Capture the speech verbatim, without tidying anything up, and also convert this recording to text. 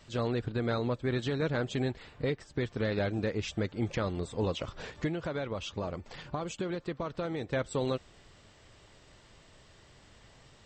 Canlı efirdə məlumat verəcəklər, həmçinin ekspert rəylərini də eşitmək imkanınız olacaq. Günün xəbər başlıqları. ABŞ Dövlət Departamenti həbs olunan